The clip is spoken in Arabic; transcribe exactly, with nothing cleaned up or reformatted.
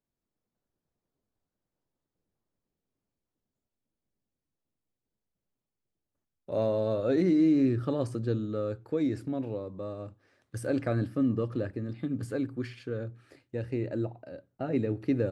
آه إي إي خلاص أجل، آه، كويس مرة. ب... بسألك عن الفندق، لكن الحين بسألك وش، آه، يا أخي العائلة وكذا.